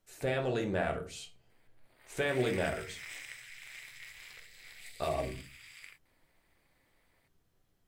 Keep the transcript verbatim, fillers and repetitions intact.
Family matters. Family matters. Um,